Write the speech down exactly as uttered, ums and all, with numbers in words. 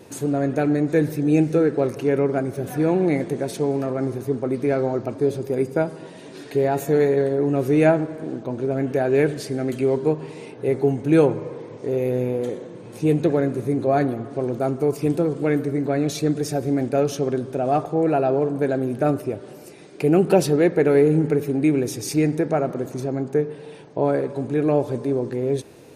Fundamentalmente el cimiento de cualquier organización, en este caso una organización política como el Partido Socialista, que hace unos días, concretamente ayer, si no me equivoco, eh, cumplió eh, ciento cuarenta y cinco años. Por lo tanto, ciento cuarenta y cinco años siempre se ha cimentado sobre el trabajo, la labor de la militancia, que nunca se ve, pero es imprescindible, se siente para precisamente eh, cumplir los objetivos, que es